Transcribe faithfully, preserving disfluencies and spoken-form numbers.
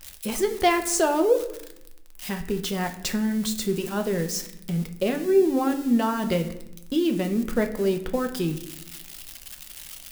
Isn't that so?" Happy Jack turned to the others, and everyone nodded, even Prickly Porky.